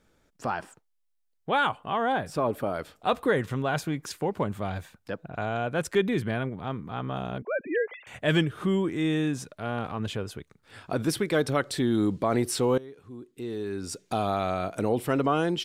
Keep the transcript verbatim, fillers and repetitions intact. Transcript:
Five. Wow. All right. Solid five. Upgrade from last week's four point five. Yep. Uh, that's good news, man. I'm I'm I'm uh, glad to hear it. Evan, who is uh, on the show this week? Uh, this week I talked to Bonnie Tsoi, who is uh, an old friend of mine.